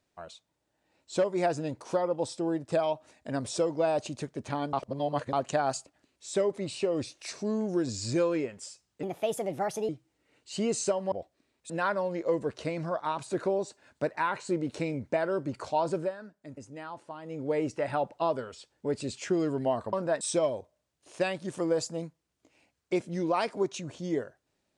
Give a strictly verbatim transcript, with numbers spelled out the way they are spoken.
Sophie has an incredible story to tell, and I'm so glad she took the time on my podcast. Sophie shows true resilience in the face of adversity. She is someone who not only overcame her obstacles, but actually became better because of them and is now finding ways to help others, which is truly remarkable. So, thank you for listening. If you like what you hear,